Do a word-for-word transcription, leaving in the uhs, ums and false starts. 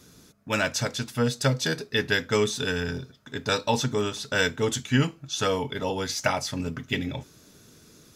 when I touch it, first touch it, it uh, goes, uh, it also goes uh, go to queue, so it always starts from the beginning of